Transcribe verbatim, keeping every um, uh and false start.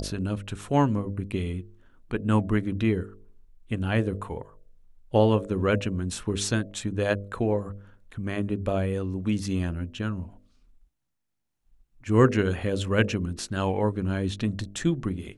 enough to form a brigade, but no brigadier in either corps. All of the regiments were sent to that corps commanded by a Louisiana general. Georgia has regiments now organized into two brigades.